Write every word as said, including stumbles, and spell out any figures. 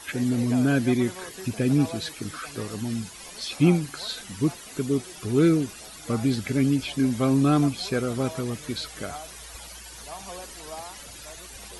над титаническим штормом. Сфинкс будто бы плыл по безграничным волнам сероватого песка.